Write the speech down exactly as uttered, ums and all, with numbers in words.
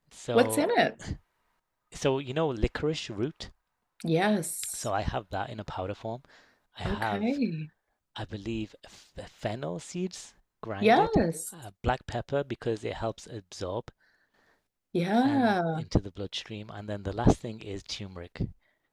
What's in So, it? so you know licorice root? So Yes. I have that in a powder form. I have, Okay. I believe, f- fennel seeds grinded, Yes. uh, black pepper because it helps absorb and Yeah. into the bloodstream. And then the last thing is turmeric.